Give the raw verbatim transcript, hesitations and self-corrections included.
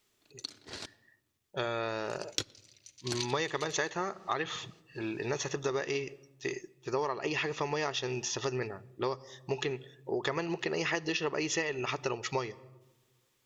آه الميه كمان ساعتها عارف ال- الناس هتبدا بقى ايه ت- تدور على اي حاجه فيها ميه عشان تستفاد منها، اللي هو ممكن، وكمان ممكن اي حد يشرب اي سائل حتى لو مش ميه.